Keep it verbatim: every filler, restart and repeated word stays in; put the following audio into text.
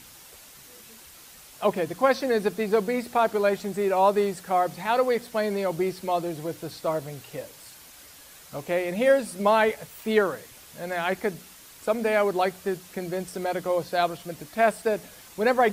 Okay, the question is, if these obese populations eat all these carbs, how do we explain the obese mothers with the starving kids? Okay, and here's my theory. And I could, someday I would like to convince the medical establishment to test it. Whenever I